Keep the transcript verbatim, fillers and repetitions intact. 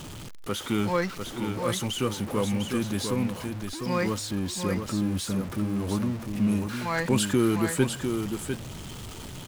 Parce que, oui. parce que oui. ascenseur c'est quoi, monter, descendre, descendre, oui. c'est oui. un peu, c'est un peu relou. Mais ouais. je pense que ouais. le fait que le fait